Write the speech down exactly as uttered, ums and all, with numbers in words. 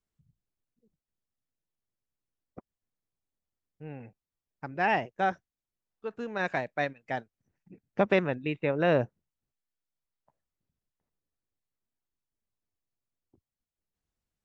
อืมทำได้ก็ก็ซื้อมาขายไปเหมือนกันก็เป็นเหมือนรีเซลเลอร์